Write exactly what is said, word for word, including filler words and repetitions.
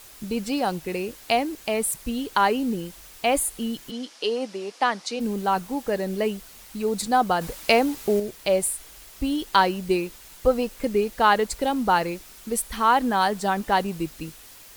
Digi ਅੰਕੜੇ M S P ਆਈ ਨੇ S E ਈ ਏ ਦੇ ਢਾਂਚੇ ਨੂੰ ਲਾਗੂ ਕਰਨ ਲਈ ਯੋਜਨਾਬੱਧ ਐੱਮ ਓ ਐੱਸ ਪੀ ਆਈ ਦੇ ਭਵਿੱਖ ਦੇ ਕਾਰਜਕ੍ਰਮ ਬਾਰੇ ਵਿਸਥਾਰ ਨਾਲ ਜਾਣਕਾਰੀ ਦਿੱਤੀ।